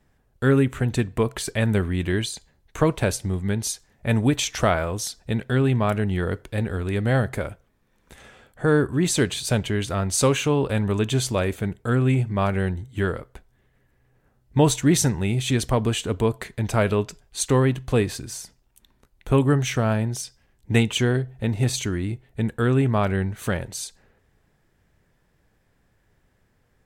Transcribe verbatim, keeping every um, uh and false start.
early printed books and their readers, protest movements, and witch trials in early modern Europe and early America. Her research centers on social and religious life in early modern Europe. Most recently, she has published a book entitled Storied Places: Pilgrim Shrines, Nature and History in Early Modern France.